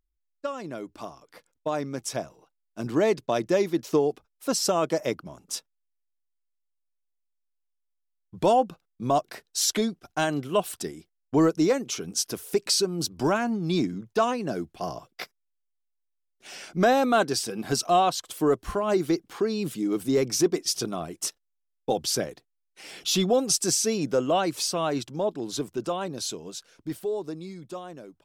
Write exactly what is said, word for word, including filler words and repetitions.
Dino Park by Mattel and read by David Thorpe for Saga Egmont. Bob, Muck, Scoop and Lofty were at the entrance to Fixham's brand new Dino Park. Mayor Madison has asked for a private preview of the exhibits tonight, Bob said. She wants to see the life-sized models of the dinosaurs before the new Dino Park.